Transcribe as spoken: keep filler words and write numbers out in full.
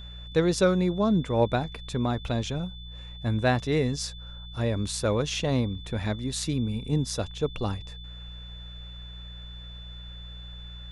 There is only one drawback to my pleasure, and that is, I am so ashamed to have you see me in such a plight.